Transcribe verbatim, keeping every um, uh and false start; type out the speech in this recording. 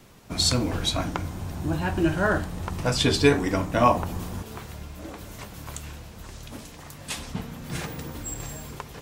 A similar assignment. What happened to her? That's just it. We don't know.